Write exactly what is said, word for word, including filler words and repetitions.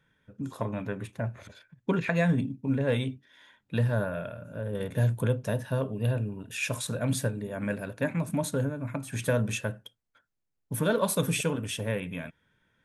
بتخرج ده بتاع كل حاجة يعني يكون لها إيه، لها آه، لها الكلية بتاعتها ولها الشخص الأمثل اللي يعملها. لكن إحنا في مصر هنا محدش بيشتغل بشهادته، وفي الغالب أصلا في الشغل بالشهايد يعني.